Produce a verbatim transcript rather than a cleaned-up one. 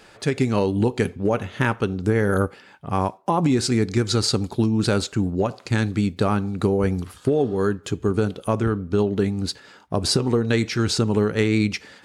taking a look at what happened there, uh, obviously it gives us some clues as to what can be done going forward to prevent other buildings of similar nature, similar age,